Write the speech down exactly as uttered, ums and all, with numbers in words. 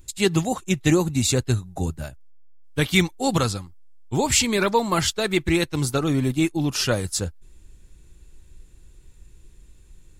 два целых три десятых года. Таким образом, в общемировом масштабе при этом здоровье людей улучшается.